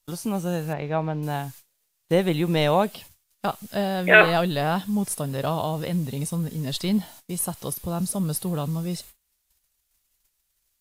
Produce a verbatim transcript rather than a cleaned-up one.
Så sier jeg, ja, men det vil jo vi også. Ja, eh, vi er alle motstandere av endring sånn innerst inn. Vi setter oss på de samme stolene når vi